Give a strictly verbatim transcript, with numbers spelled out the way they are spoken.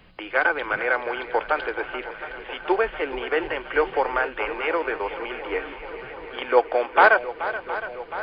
ligara de manera muy importante. Es decir, si tú ves el nivel de empleo formal de enero de dos mil diez y lo comparas